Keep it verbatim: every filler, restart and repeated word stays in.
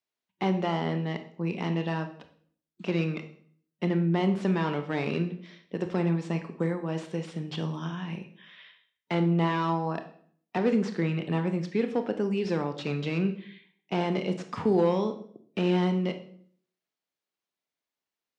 And then we ended up getting an immense amount of rain to the point I was like, where was this in July? And now everything's green and everything's beautiful, but the leaves are all changing and it's cool. And